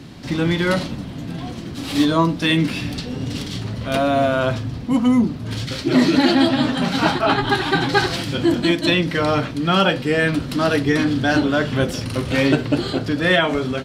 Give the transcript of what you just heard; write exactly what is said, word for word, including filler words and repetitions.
kilometer. You don't think, uh, woohoo! You think, uh, not again, not again, bad luck, but okay. Today I was lucky.